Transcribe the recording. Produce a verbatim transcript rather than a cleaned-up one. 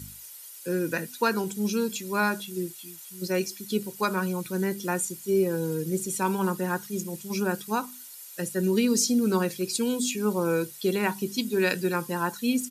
Euh, bah, toi, dans ton jeu, tu vois, tu, tu, tu nous as expliqué pourquoi Marie-Antoinette, là, c'était euh, nécessairement l'impératrice dans ton jeu à toi. Bah, ça nourrit aussi, nous, nos réflexions sur euh, quel est l'archétype de, la, de l'impératrice,